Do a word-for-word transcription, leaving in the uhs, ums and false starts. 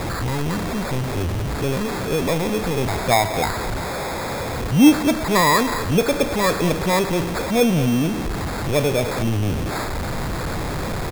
Use the plant, look at the plant, and the plant will tell you what it actually means.